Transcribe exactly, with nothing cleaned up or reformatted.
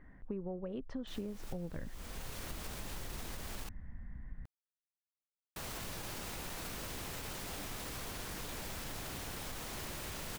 We will wait till she is older.